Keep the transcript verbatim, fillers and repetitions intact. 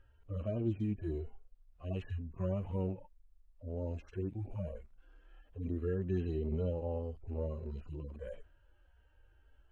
But how would you do? I should drive home along straight and quiet, and be very busy and know all tomorrow was a little day.